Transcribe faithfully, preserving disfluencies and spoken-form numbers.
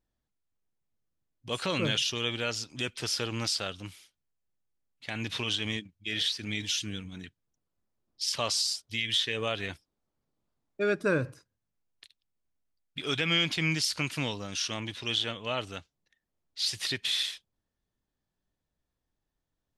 Bakalım ya, Süper. şu ara biraz web tasarımına sardım. Kendi projemi geliştirmeyi düşünüyorum. Hani SAS diye bir şey var ya. Evet, evet. Bir ödeme yönteminde sıkıntım oldu. Hani şu an bir proje var da. Strip